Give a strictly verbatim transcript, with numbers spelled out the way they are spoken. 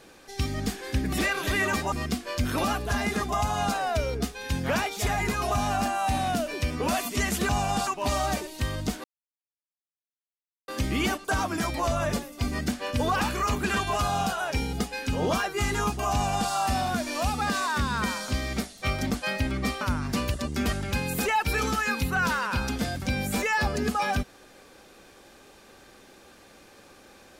Держи любовь, хватай любовь, качай любовь, вот здесь любовь, и там любовь, вокруг любовь, лови любовь. Оба! Все целуются, все обнимают.